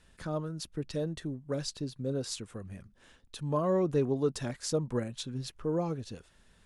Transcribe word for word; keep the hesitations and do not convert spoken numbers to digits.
Commons pretend to wrest his minister from him. Tomorrow they will attack some branch of his prerogative.